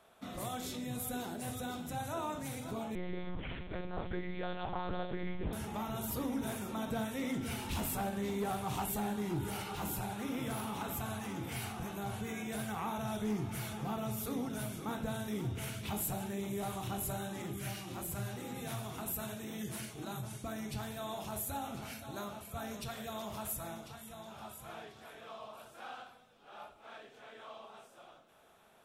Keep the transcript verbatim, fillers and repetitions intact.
راشی سهلتم ترا میکنیم نبی العربی و رسول مدنی حسنی حسنی حسنی حسنی نبی عربی و رسول مدنی حسنی حسنی حسنی حسنی لبیک یا حسن لبیک یا حسن لبیک یا حسن